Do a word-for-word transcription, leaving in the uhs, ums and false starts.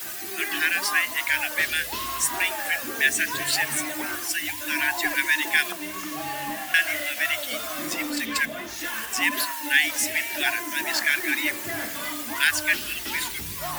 अठारह सय एकानब्बेमा Springfield Massachusetts संयुक्त राज्य अमेरिकामा अनि अमेरिकी जीव शिक्षक जेम्स नाइस्मिथद्वारा आविष्कार गरिएको बास्केटबल विश्वको